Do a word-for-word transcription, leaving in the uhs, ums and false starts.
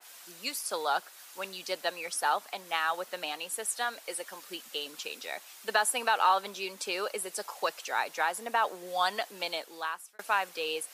used to look when you did them yourself, and now with the Mani system is a complete game changer. The best thing about Olive and June too is it's a quick dry. Dries in about one minute, lasts for five days.